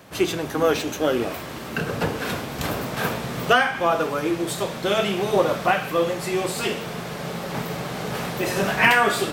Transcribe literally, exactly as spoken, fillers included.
kitchen and commercial trailer. That, by the way, will stop dirty water backflowing into your sink. This is an Arison